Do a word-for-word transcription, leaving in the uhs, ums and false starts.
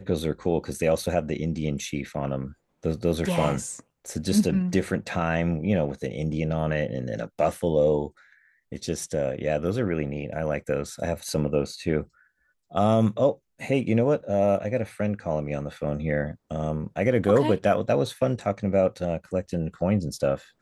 Those are cool because they also have the Indian chief on them. Those those are yes. fun. So just mm-hmm. a different time, you know, with an Indian on it and then a buffalo. It's just, uh, yeah, those are really neat. I like those. I have some of those too. Um, oh, hey, you know what? Uh, I got a friend calling me on the phone here. Um, I gotta go, okay. but that that was fun talking about uh, collecting coins and stuff.